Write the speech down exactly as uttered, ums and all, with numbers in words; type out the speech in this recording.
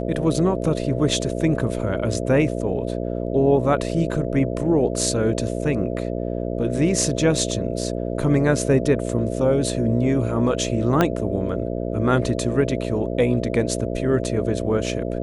It was not that he wished to think of her as they thought, or that he could be brought so to think, but these suggestions, coming as they did from those who knew how much he liked the woman, amounted to ridicule aimed against the purity of his worship.